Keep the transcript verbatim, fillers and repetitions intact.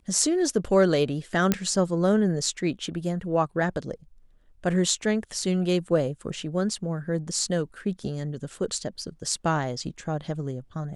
As soon as the poor lady found herself alone in the street, she began to walk rapidly. But her strength soon gave way, for she once more heard the snow creaking under the footsteps of the spy as he trod heavily upon it.